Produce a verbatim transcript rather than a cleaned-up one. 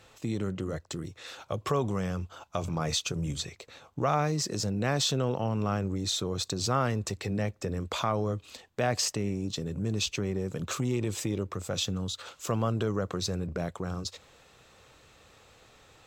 Theater Directory, a program of Maestra Music. RISE is a national online resource designed to connect and empower backstage and administrative and creative theater professionals from underrepresented backgrounds.